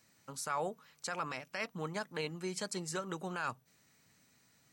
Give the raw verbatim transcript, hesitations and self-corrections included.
Tháng sáu, chắc là mẹ Tết muốn nhắc đến vi chất dinh dưỡng đúng không nào?